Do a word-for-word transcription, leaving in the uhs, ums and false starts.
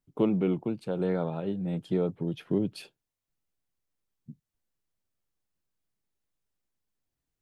बिल्कुल बिल्कुल चलेगा भाई, नेकी और पूछ पूछ।